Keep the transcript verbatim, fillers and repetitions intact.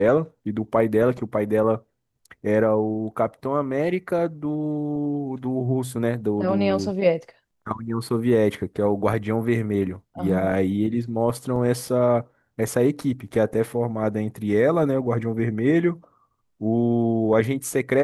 dela e do pai dela, que o pai dela era o Capitão América do, do russo, né? Do, Da União do, Soviética. da União Soviética, que é o Guardião Vermelho. E Aham. aí eles mostram essa, essa equipe, que é até formada entre ela, né? O Guardião Vermelho, o agente secreto